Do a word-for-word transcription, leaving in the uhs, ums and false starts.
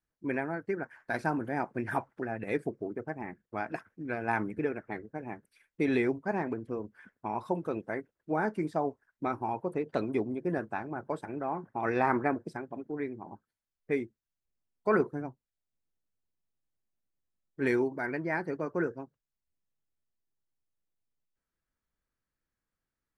Mình đang nói tiếp là tại sao mình phải học, mình học là để phục vụ cho khách hàng và đặt là làm những cái đơn đặt hàng của khách hàng. Thì liệu khách hàng bình thường họ không cần phải quá chuyên sâu mà họ có thể tận dụng những cái nền tảng mà có sẵn đó, họ làm ra một cái sản phẩm của riêng họ thì có được hay không? Liệu bạn đánh giá thử coi có được không?